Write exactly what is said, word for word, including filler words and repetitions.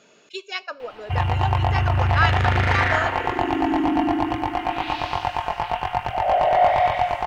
พี่แจ้งตำรวจเลยแบบนี้เรื่องนี้แจ้งตำรวจได้นะคะพี่แจ้งเลย